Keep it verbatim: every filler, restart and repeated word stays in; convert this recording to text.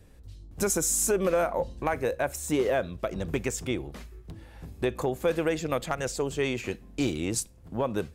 This is similar like a F C A M, but in a bigger scale. The Confederation of Chinese Association is one of the